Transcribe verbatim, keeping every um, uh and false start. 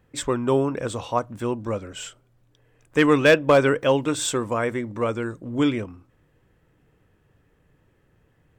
were known as the Hauteville brothers. They were led by their eldest surviving brother, William.